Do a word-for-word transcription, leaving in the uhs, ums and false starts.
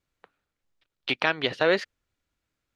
que cambia, ¿sabes?